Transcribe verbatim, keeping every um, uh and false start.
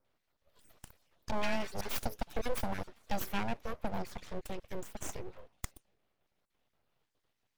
The word west of the peninsula is very popular for content and fishing.